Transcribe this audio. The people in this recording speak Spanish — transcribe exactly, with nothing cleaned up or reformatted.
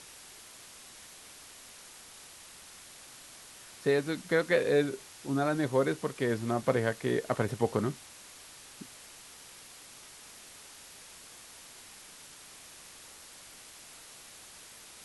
Sí, eso creo que es una de las mejores porque es una pareja que aparece poco, ¿no?